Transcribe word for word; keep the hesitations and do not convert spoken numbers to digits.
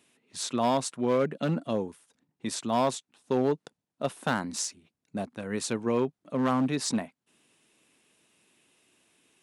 his last word an oath, his last thought a fancy that there is a rope around his neck.